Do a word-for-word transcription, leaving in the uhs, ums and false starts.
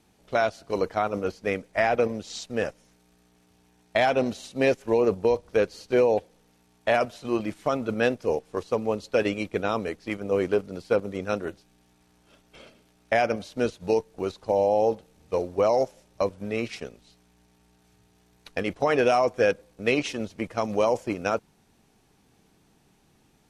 classical economist named Adam Smith. Adam Smith wrote a book that's still absolutely fundamental for someone studying economics, even though he lived in the seventeen hundreds. Adam Smith's book was called The Wealth of Nations. And he pointed out that nations become wealthy not